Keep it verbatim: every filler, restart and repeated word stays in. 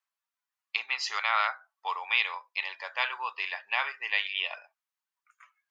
Es mencionada por Homero en el catálogo de las naves de la Ilíada.